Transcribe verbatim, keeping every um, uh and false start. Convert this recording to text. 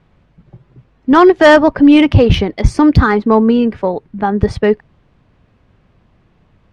Non-verbal communication is sometimes more meaningful than the spoken.